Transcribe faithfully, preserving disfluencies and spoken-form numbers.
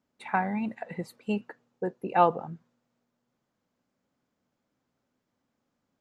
touring at his peak with the album.